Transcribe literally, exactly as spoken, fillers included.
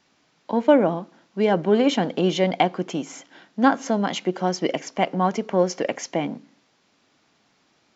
overall we are bullish on Asian equities not so much because we expect multiples to expand